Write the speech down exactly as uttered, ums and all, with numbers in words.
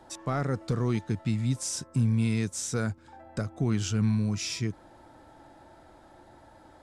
Пара-тройка певиц имеется такой же мощи.